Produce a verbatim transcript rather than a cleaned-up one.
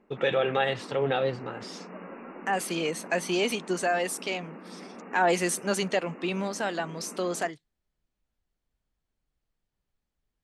Superó al maestro una vez más. Así es, así es. Y tú sabes que a veces nos interrumpimos, hablamos todos al